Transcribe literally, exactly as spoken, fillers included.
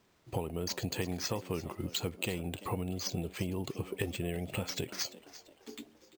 Polymers containing sulfone groups have gained prominence in the field of engineering plastics.